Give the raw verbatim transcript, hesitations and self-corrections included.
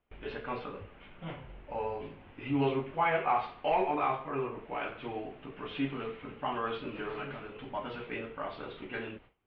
as a counselor. Hmm. Um, he was required, as all other aspirants are required, to, to proceed to the, to the primary assembly like, and to participate in the process to get in.